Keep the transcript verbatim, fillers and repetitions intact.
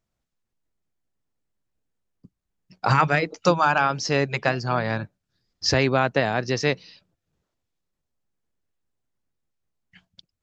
हाँ भाई, तो तुम आराम से निकल जाओ यार। सही बात है यार, जैसे